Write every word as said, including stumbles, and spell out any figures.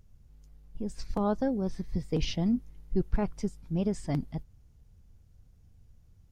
His father was a physician who practiced medicine at